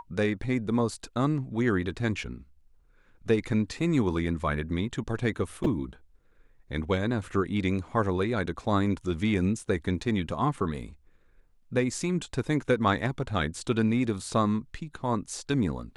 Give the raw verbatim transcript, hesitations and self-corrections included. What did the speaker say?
They paid the most unwearied attention. They continually invited me to partake of food, and when, after eating heartily, I declined the viands they continued to offer me, they seemed to think that my appetite stood in need of some piquant stimulant.